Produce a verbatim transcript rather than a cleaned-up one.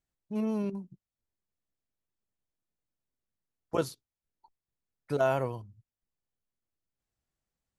Mm, pues claro.